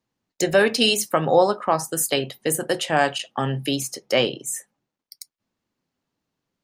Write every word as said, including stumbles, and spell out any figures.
Devotees from all across the state visit the church on feast days.